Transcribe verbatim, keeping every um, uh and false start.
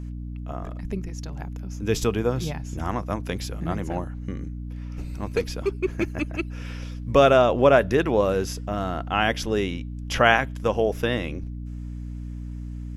Uh, I think they still have those. They still do those? Yes. No, I don't, I don't think so. I Not anymore. So. Hmm. I don't think so. But uh, what I did was uh, I actually tracked the whole thing